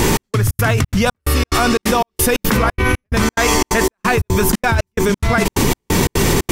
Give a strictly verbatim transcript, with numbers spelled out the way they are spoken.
with a sight. You ever see an underdog take flight in the night at the height of his God-given plight?